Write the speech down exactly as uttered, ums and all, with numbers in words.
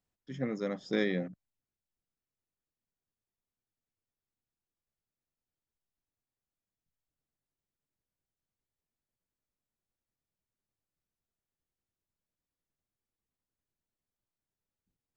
مفيش نفسية.